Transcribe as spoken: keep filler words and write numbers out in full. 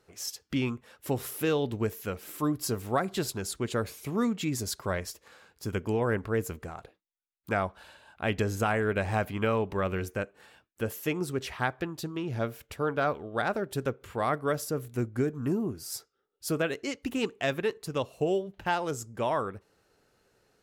being fulfilled with the fruits of righteousness which are through Jesus Christ to the glory and praise of God. Now, I desire to have you know, brothers, that the things which happened to me have turned out rather to the progress of the good news, so that it became evident to the whole palace guard